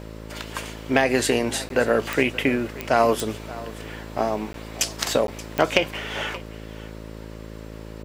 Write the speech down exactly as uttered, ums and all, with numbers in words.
magazines that are pre two thousand. Um, so, okay.